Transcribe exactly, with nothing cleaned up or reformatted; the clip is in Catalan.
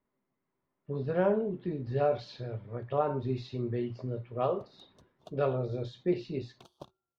Podran utilitzar-se reclams i cimbells naturals de les espècies